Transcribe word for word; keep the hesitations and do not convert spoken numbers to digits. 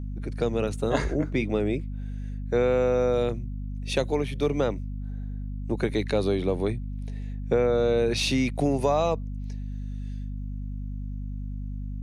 decât camera asta, un pic mai mic. Uh, și acolo și dormeam. Nu cred că e cazul aici la voi. Uh, și cumva